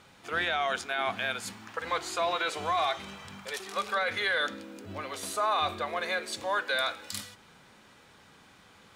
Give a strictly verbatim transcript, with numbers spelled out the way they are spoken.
Three hours now, and it's pretty much solid as a rock. And if you look right here, when it was soft, I went ahead and scored that.